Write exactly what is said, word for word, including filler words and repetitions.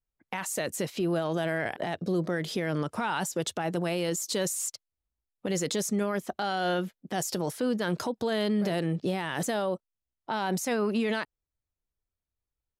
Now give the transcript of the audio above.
assets, if you will, that are at Bluebird here in La Crosse, which, by the way, is just, what is it, just north of Festival Foods on Copeland. Right. And yeah, so um, so you're not